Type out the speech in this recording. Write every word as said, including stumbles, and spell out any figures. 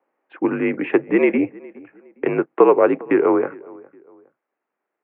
واللي بيشدني ليه ان الطلب عليه كبير قوي يعني.